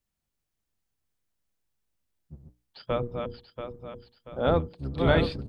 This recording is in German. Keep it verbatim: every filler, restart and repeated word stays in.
Krass, krass, krass, krass. Ja, gleich.